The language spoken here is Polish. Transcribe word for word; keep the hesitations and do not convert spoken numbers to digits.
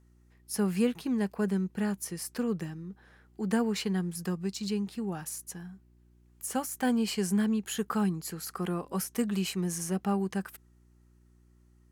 co wielkim nakładem pracy, z trudem udało się nam zdobyć dzięki łasce. Co stanie się z nami przy końcu, skoro ostygliśmy z zapału tak